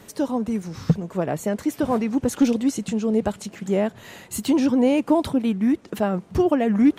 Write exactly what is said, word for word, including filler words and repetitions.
Triste rendez-vous. Donc voilà, c'est un triste rendez-vous parce qu'aujourd'hui c'est une journée particulière. C'est une journée contre les luttes, enfin pour la lutte